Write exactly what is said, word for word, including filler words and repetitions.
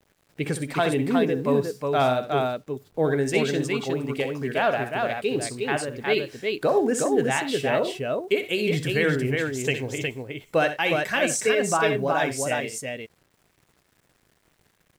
because we kind of knew that both, both, uh, uh, both organizations, organizations were going to get cleared out after that game, so we had that debate. Go listen to that show. It aged very, very interestingly. But I kind of stand by what I said.